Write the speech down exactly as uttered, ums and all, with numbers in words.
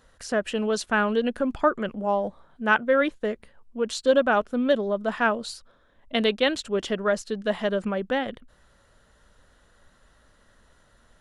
exception was found in a compartment wall, not very thick, which stood about the middle of the house, and against which had rested the head of my bed.